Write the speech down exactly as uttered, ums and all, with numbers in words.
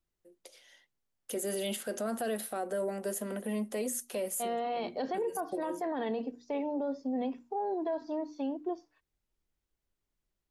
Que às vezes a gente fica tão atarefada ao longo da semana que a gente até esquece de É, eu fazer sempre as faço final de coisas. semana, nem que seja um docinho, nem que for um docinho simples.